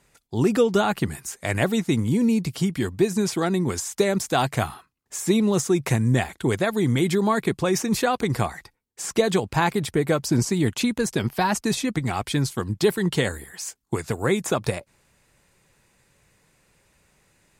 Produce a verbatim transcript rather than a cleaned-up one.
legal documents, and everything you need to keep your business running with Stamps dot com. Seamlessly connect with every major marketplace and shopping cart. Schedule package pickups and see your cheapest and fastest shipping options from different carriers with rates up to